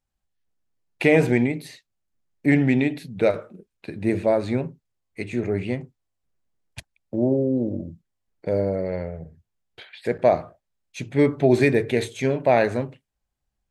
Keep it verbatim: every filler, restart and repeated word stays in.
quinze minutes, une minute d'a- d'évasion et tu reviens. Ou, euh, je sais pas, tu peux poser des questions, par exemple,